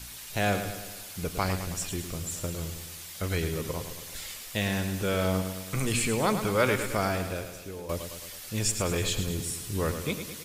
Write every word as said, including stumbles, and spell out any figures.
have the Python three point seven available. And uh, if you want to verify that your installation is working,